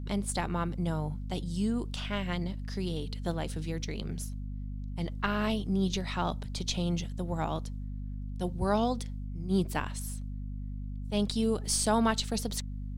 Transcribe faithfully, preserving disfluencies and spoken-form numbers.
and stepmom know that you can create the life of your dreams. And I need your help to change the world. The world needs us. Thank you so much for subscribing.